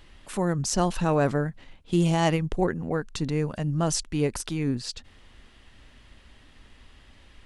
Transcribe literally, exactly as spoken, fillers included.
For himself, however, he had important work to do and must be excused.